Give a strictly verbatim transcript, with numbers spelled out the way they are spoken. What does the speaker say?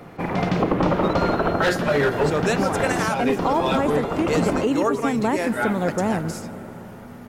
So then what's going to happen is all priced at fifty to eighty percent less than similar brands.